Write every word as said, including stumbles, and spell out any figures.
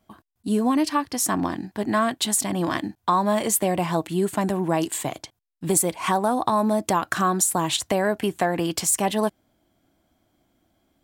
You want to talk to someone, but not just anyone. Alma is there to help you find the right fit. Visit hello alma dot com slash therapy thirty to schedule a